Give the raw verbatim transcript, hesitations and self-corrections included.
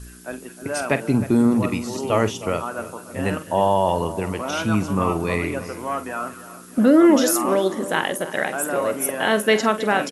expecting Boone to be starstruck, and then all of their machismo ways. Boone just rolled his eyes at their exploits as they talked about